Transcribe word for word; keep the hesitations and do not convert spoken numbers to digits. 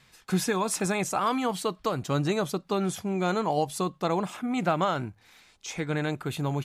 글쎄요, 세상에 싸움이 없었던, 전쟁이 없었던 순간은 없었다라고는 합니다만 최근에는 그것이 너무